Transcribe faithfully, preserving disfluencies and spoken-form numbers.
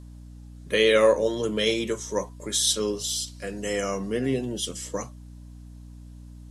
They are only made of rock crystals, and they are millions of rock